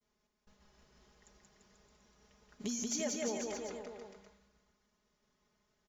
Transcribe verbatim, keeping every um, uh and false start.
Везде был.